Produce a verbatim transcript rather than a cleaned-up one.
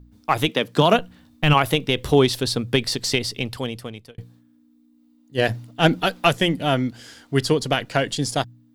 I think they've got it, and I think they're poised for some big success in twenty twenty-two. Yeah, um, I, I think um, we talked about coaching staff.